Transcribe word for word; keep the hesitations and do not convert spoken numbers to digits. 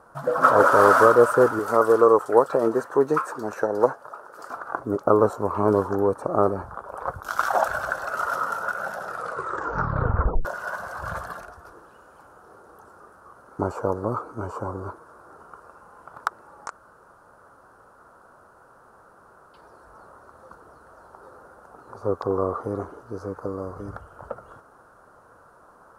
Like our brother said, we have a lot of water in this project, mashallah. May Allah subhanahu wa ta'ala mashallah, mashallah. Jazakallahu khairan, jazakallahu khairan.